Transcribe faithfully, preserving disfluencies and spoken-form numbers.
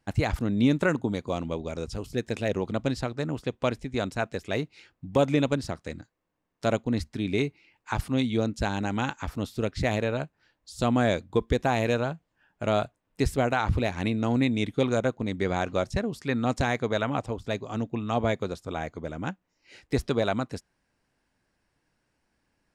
माथि आफ्नो नियन्त्रण गुमेको अनुभव गर्दछ। उसले त्यसलाई रोक्न पनि सक्दैन, उसले परिस्थिति अनुसार त्यसलाई बदलिन पनि सक्दैन। तर कुनै स्त्रीले आफ्नो यौन चाहनामा आफ्नो सुरक्षा हेरेर, समय गोप्यता हेरेर र त्यसबाट आफूलाई हानि नहुने निर्कुल गरेर कुनै व्यवहार गर्छ र उसले नचाहेको बेलामा अथवा उसलाई अनुकूल नभएको जस्तो लागेको बेलामा, त्यस्तो बेलामा त्यस